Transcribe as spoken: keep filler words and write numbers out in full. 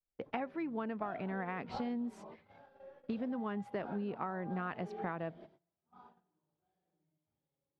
every one of our interactions, even the ones that we are not as proud of,